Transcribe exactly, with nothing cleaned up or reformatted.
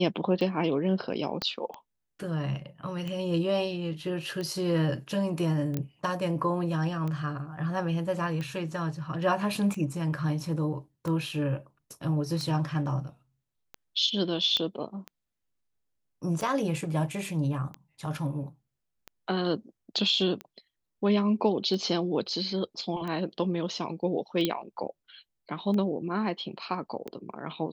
也不会对他有任何要求。对，我每天也愿意就出去挣一点，打点工养养他，然后他每天在家里睡觉就好，只要他身体健康，一切都都是嗯我最希望看到的。是的，是的。你家里也是比较支持你养小宠物？呃，就是我养狗之前，我其实从来都没有想过我会养狗。然后呢，我妈还挺怕狗的嘛，然后